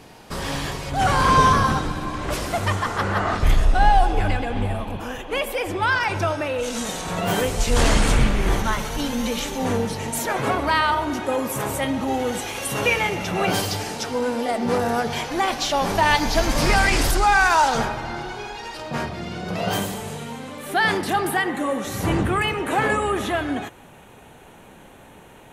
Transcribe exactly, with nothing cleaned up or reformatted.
Oh, no, no, no, no. This is my domain. Return to me, my fiendish fools. Circle round, ghosts and ghouls. Spin and twist, twirl and whirl. Let your phantom fury swirl. Phantoms and ghosts in grim collusion.